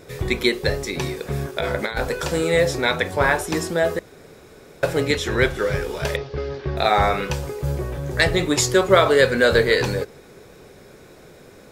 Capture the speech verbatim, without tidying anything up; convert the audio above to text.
to get that to you. Uh, not the cleanest, not the classiest method. Definitely gets you ripped right away. Um, I think we still probably have another hit in there.